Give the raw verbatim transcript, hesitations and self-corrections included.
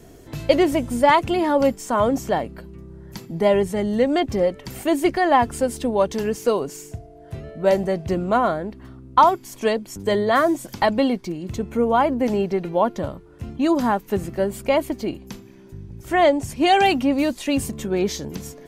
It is exactly how it sounds like. There is a limited physical access to water resource. When the demand outstrips the land's ability to provide the needed water, you have physical scarcity. Friends, here I give you three situations